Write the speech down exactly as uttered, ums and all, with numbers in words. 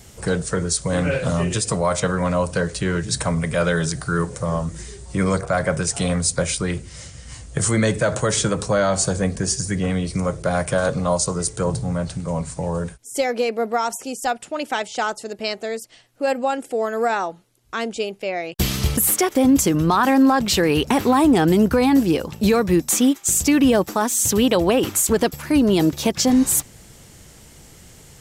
good for this win. Um, just to watch everyone out there too, just coming together as a group. Um, you look back at this game, especially if we make that push to the playoffs, I think this is the game you can look back at, and also this builds momentum going forward. Sergei Bobrovsky stopped twenty-five shots for the Panthers, who had won four in a row. I'm Jane Ferry. Step into modern luxury at Langham in Grandview. Your boutique Studio Plus suite awaits with a premium kitchen,